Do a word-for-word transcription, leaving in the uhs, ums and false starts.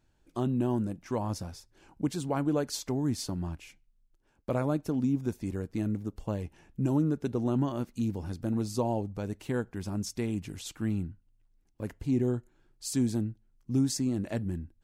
unknown that draws us, which is why we like stories so much. But I like to leave the theater at the end of the play, knowing that the dilemma of evil has been resolved by the characters on stage or screen. Like Peter, Susan, Lucy, and Edmund,